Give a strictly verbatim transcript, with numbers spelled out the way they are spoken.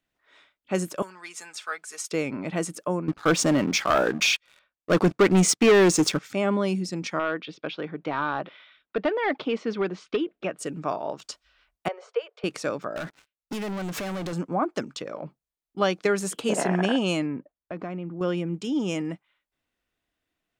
has its own reasons for existing. It has its own person in charge. Like with Britney Spears, it's her family who's in charge, especially her dad. But then there are cases where the state gets involved and the state takes over, even when the family doesn't want them to. Like there was this case yeah. in Maine, a guy named William Dean,